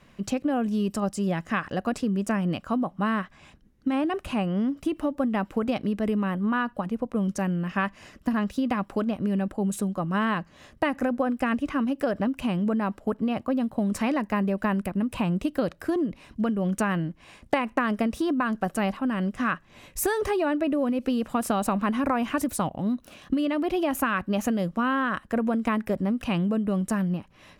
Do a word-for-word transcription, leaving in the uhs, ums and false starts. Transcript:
เทคโนโลยีจอร์เจียค่ะแล้วก็ทีมวิจัยเนี่ยเขาบอกว่าแม้น้ำแข็งที่พบบนดาวพุธเนี่ยมีปริมาณมากกว่าที่พบดวงจันทร์นะคะทั้งที่ดาวพุธเนี่ยมีอุณหภูมิสูงกว่ามากแต่กระบวนการที่ทำให้เกิดน้ำแข็งบนดาวพุธเนี่ยก็ยังคงใช้หลักการเดียวกันกับน้ำแข็งที่เกิดขึ้นบนดวงจันทร์แตกต่างกันที่บางปัจจัยเท่านั้นค่ะซึ่งถ้าย้อนไปดูในปีพ.ศ. สองพันห้าร้อยห้าสิบสองมีนักวิทยาศาสตร์เนี่ยเสนอว่ากระบวนการเกิดน้ำแข็งบนดวงจันทร์เนี่ย